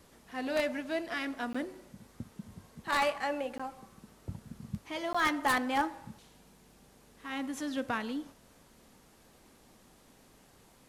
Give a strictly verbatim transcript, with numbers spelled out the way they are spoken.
Hello everyone, I am Aman. Hi, I'm Megha. Hello, I'm Tanya. Hi, this is Rupali.